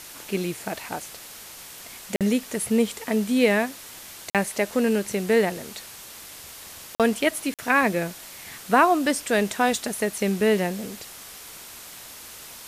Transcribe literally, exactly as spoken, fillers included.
geliefert hast, dann liegt es nicht an dir, dass der Kunde nur zehn Bilder nimmt. Und jetzt die Frage, warum bist du enttäuscht, dass er zehn Bilder nimmt?